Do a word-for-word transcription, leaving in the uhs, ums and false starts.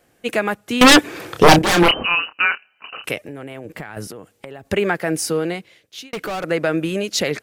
Domenica mattina l'abbiamo... che non è un caso, è la prima canzone, ci ricorda ai bambini, c'è il